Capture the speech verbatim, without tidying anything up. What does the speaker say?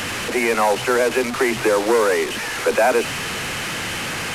in Ulster has increased their worries, but that is